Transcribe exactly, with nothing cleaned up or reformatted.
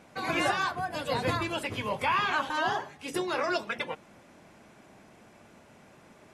Quizá nos sentimos equivocados, ¿no? Quizá un error lo comete por...